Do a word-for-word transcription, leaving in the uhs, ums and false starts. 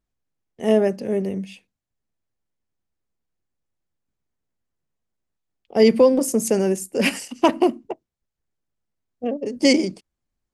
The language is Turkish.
Evet öyleymiş. Ayıp olmasın senariste. Geyik.